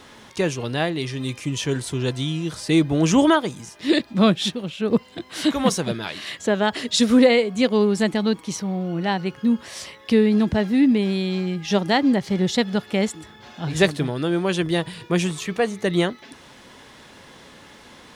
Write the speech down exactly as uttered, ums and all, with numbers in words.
Journal et je n'ai qu'une seule chose à dire, c'est bonjour Maryse. Bonjour Jo. Comment ça va Maryse ? Ça va. Je voulais dire aux internautes qui sont là avec nous qu'ils n'ont pas vu, mais Jordan a fait le chef d'orchestre. Ah, exactement. Jordan. Non mais moi j'aime bien. Moi je ne suis pas italien.